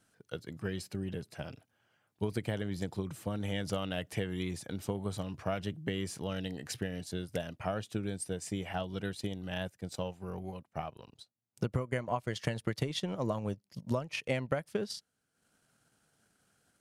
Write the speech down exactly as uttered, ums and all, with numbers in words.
grades three to ten. Both academies include fun hands-on activities and focus on project-based learning experiences that empower students to see how literacy and math can solve real-world problems. The program offers transportation along with lunch and breakfast.